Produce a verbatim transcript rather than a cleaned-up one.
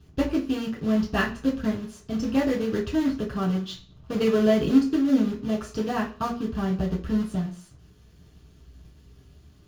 Bécafigue went back to the prince, and together they returned to the cottage, where they were led into the room next to that occupied by the princess.